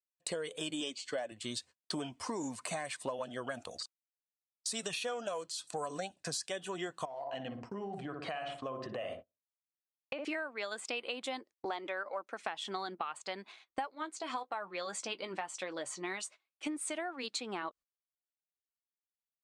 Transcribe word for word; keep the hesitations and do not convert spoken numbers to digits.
Terry eighty-eight strategies to improve cash flow on your rentals. See the show notes for a link to schedule your call and improve your cash flow today. If you're a real estate agent, lender, or professional in Boston that wants to help our real estate investor listeners, consider reaching out